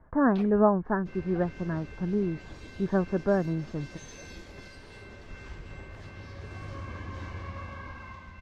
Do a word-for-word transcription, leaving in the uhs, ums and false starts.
Time Laurent fancied he recognized Camille. He felt a burning sense of